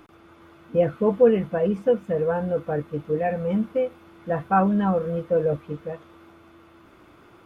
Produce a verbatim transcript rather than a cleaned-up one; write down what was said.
Viajó por el país observando particularmente la fauna ornitológica.